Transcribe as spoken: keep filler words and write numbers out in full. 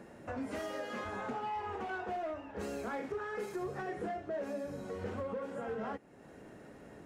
I try to accept it.